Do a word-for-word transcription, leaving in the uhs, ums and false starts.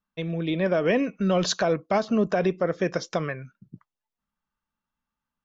Ai moliner de vent, no els cal pas notari per fer testament.